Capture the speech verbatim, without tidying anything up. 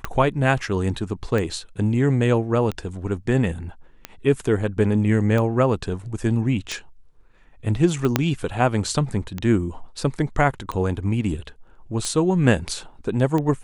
quite naturally into the place a near male relative would have been in, if there had been a near male relative within reach. And his relief at having something to do, something practical and immediate, was so immense that never were